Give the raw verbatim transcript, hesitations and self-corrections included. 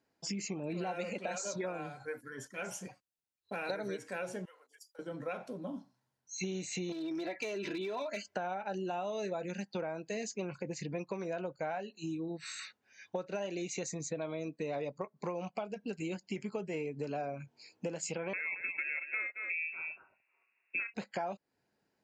muchísimo. Y claro, la vegetación. Claro, para refrescarse. Para claro, refrescarse después de un rato, ¿no? Sí, sí. Mira que el río está al lado de varios restaurantes en los que te sirven comida local y uff, otra delicia, sinceramente. Había pro- probé un par de platillos típicos de, de, la, de la Sierra de pescados